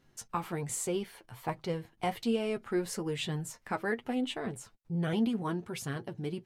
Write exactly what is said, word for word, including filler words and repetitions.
offering safe, effective, F D A-approved solutions covered by insurance. ninety-one percent of MIDI